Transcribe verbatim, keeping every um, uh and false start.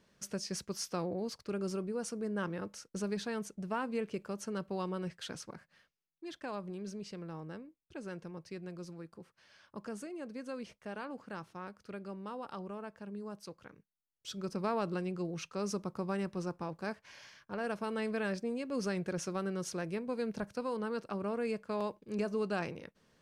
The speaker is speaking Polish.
stać się spod stołu, z którego zrobiła sobie namiot, zawieszając dwa wielkie koce na połamanych krzesłach. Mieszkała w nim z misiem Leonem, prezentem od jednego z wujków. Okazyjnie odwiedzał ich karaluch Rafa, którego mała Aurora karmiła cukrem. Przygotowała dla niego łóżko z opakowania po zapałkach, ale Rafa najwyraźniej nie był zainteresowany noclegiem, bowiem traktował namiot Aurory jako jadłodajnię.